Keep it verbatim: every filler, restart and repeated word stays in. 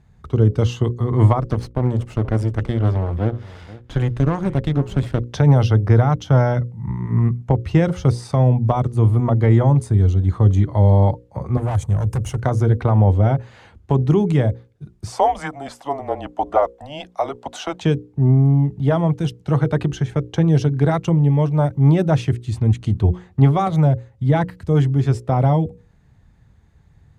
której też warto wspomnieć przy okazji takiej rozmowy, czyli trochę takiego przeświadczenia, że gracze po pierwsze są bardzo wymagający, jeżeli chodzi o, no właśnie, o te przekazy reklamowe, po drugie są z jednej strony na nie podatni, ale po trzecie ja mam też trochę takie przeświadczenie, że graczom nie można, nie da się wcisnąć kitu. Nieważne jak ktoś by się starał,